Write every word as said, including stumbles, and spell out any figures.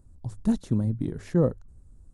Of that you may be assured.